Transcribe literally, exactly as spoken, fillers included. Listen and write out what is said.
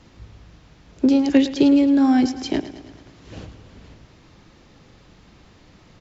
день рождения насти